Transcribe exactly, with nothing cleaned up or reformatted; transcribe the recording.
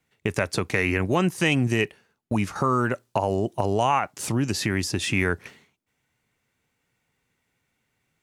if that's okay. And one thing that we've heard a, a lot through the series this year